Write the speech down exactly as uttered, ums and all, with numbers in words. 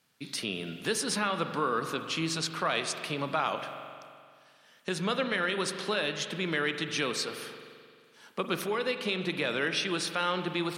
eighteen. This is how the birth of Jesus Christ came about. His mother Mary was pledged to be married to Joseph. But before they came together, she was found to be with